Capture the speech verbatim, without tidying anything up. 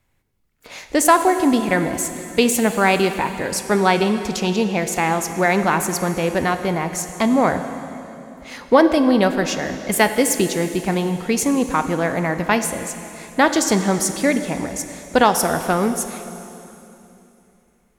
The software can be hit or miss, based on a variety of factors, from lighting to changing hairstyles, wearing glasses one day but not the next, and more. One thing we know for sure is that this feature is becoming increasingly popular in our devices, not just in home security cameras, but also our phones